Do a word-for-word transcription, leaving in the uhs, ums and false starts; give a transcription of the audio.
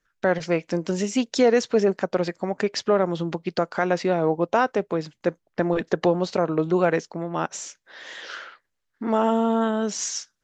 Perfecto. Entonces, si quieres, pues el catorce como que exploramos un poquito acá la ciudad de Bogotá, te, pues, te, te, mu- te puedo mostrar los lugares como más, más